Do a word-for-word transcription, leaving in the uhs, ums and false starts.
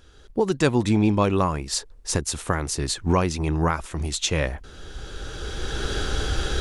"What the devil do you mean by lies?" said Sir Francis, rising in wrath from his chair.